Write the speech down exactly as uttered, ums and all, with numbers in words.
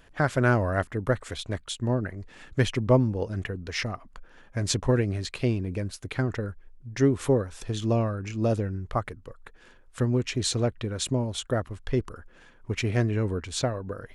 Half an hour after breakfast next morning, Mister Bumble entered the shop, and supporting his cane against the counter, drew forth his large leathern pocket-book, from which he selected a small scrap of paper, which he handed over to Sowerberry.